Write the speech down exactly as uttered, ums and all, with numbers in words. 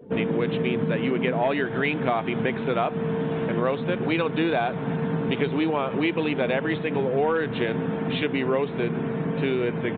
which means that you would get all your green coffee, mix it up, and roast it. We don't do that because we want we believe that every single origin should be roasted to its